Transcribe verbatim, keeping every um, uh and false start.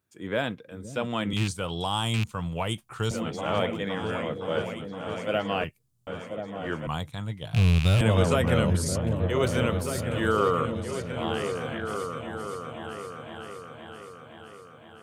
event, and event. someone used a line from White Christmas. Oh, I can't even remember what it was, but I'm like, you're my kind of guy. Oh, and it was like an obs- it was an obscure line.